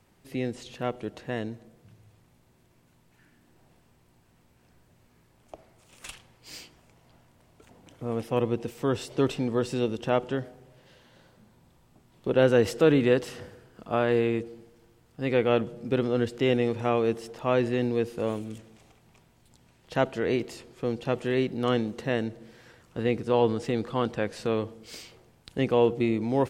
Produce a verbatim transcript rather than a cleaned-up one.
Corinthians chapter ten. Well, I thought about the first thirteen verses of the chapter, but as I studied it, I I think I got a bit of an understanding of how it ties in with um, chapter eight. From chapter eight, nine, and ten, I think it's all in the same context, so I think I'll be more